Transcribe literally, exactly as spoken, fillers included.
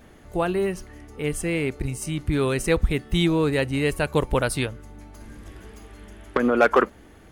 ¿Cuál es ese principio, ese objetivo de allí de esta corporación? Bueno, la corporación